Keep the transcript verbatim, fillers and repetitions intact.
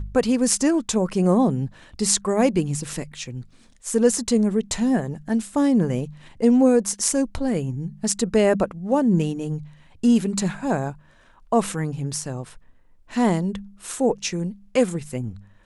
But he was still talking on, describing his affection, soliciting a return, and finally, in words so plain as to bear but one meaning, even to her, offering himself, hand, fortune, everything,